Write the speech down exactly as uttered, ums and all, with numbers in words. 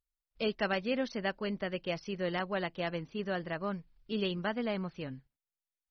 El caballero se da cuenta de que ha sido el agua la que ha vencido al dragón, y le invade la emoción.